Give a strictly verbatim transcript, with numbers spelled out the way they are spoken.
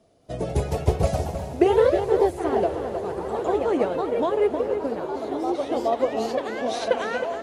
به نام خدا سلام. آقایان ما رو بکنم شما با این